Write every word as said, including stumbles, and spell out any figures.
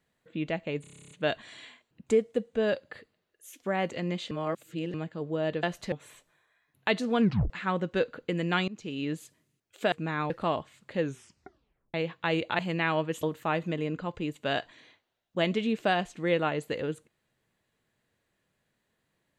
a few decades, but did the book spread initially more feeling like a word of mouth? I just wonder how the book in the nineties first took off, because I, I, I hear now obviously sold five million copies, but when did you first realise that it was